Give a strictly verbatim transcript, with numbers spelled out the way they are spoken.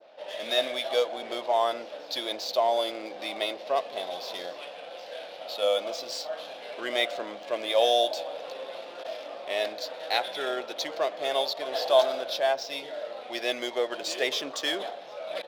And then we go, we move on to installing the main front panels here. So, and this is a remake from, from the old. And after the two front panels get installed in the chassis, we then move over to Station two.